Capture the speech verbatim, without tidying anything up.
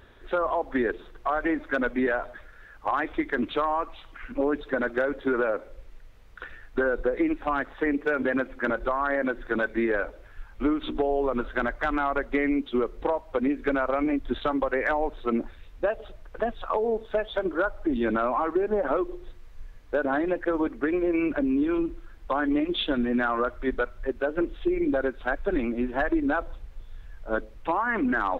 So obvious. Either it's going to be a high kick and charge, or it's going to go to the the, the inside center, and then it's going to die, and it's going to be a loose ball, and it's going to come out again to a prop, and he's going to run into somebody else. And that's that's old-fashioned rugby, you know. I really hoped that Heyneke would bring in a new dimension in our rugby, but it doesn't seem that it's happening. He's had enough uh, time now